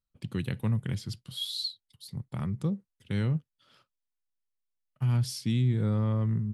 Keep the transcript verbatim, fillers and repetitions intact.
Digo, ya cuando creces, pues, pues no tanto, creo. Ah, sí.